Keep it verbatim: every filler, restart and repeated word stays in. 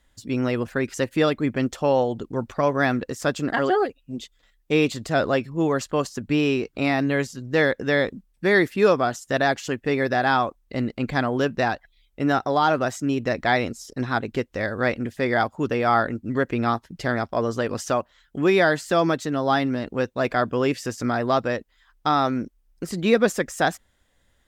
being labeled free, because I feel like we've been told we're programmed at such an Absolutely. early age, age to tell, like who we're supposed to be, and there's there there very few of us that actually figure that out and, and kind of live that, and the, a lot of us need that guidance in how to get there, right, and to figure out who they are and ripping off and tearing off all those labels. So we are so much in alignment with like our belief system. I love it. Um, so do you have a success